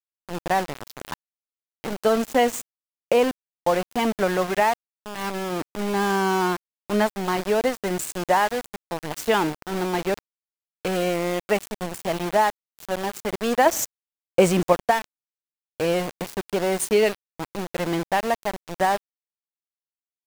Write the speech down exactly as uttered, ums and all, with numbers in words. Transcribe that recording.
central de nuestro país. Entonces, él, por ejemplo, lograr una, una, unas mayores densidades de población, una mayor eh, residencialidad de zonas servidas, es importante. Eh, eso quiere decir el, incrementar la cantidad